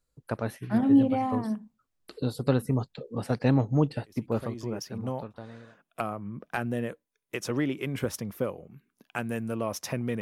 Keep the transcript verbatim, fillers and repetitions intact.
capaz si Ah, empieza a pasar todos. mira. Nosotros decimos, o sea, tenemos muchos tipos de facturas. Tenemos torta negra. Um, and then it, it's a really interesting film. And then the last ten minutes